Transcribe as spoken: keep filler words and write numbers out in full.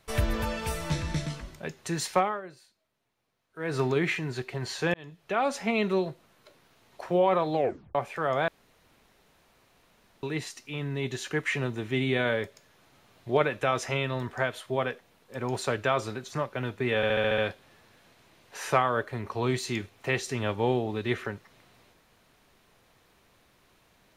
As far as resolutions are concerned, it does handle quite a lot. I'll throw out a list in the description of the video what it does handle and perhaps what it, it also doesn't. It's not going to be a thorough, conclusive testing of all the different